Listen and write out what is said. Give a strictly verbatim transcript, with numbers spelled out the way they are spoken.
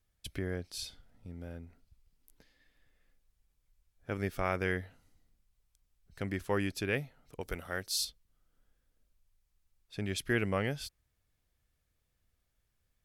Spirit. Amen. Heavenly Father, we come before you today with open hearts. Send your Spirit among us.